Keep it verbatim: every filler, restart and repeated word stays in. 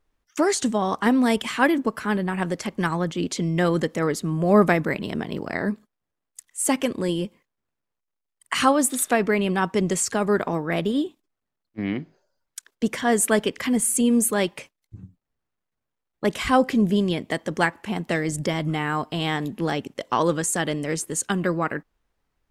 First of all, I'm like, how did Wakanda not have the technology to know that there was more vibranium anywhere? Secondly, how has this vibranium not been discovered already? Mm-hmm. Because, like, it kind of seems like, like, how convenient that the Black Panther is dead now, and, like, all of a sudden there's this underwater